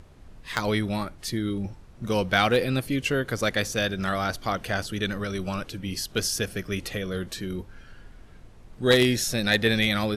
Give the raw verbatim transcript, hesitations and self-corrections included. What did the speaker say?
how we want to go about it in the future, because like I said in our last podcast, we didn't really want it to be specifically tailored to race and identity and all